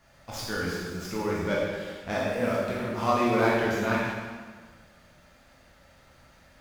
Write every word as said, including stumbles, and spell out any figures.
Oscars and stories about uh, you know different Hollywood actors and actresses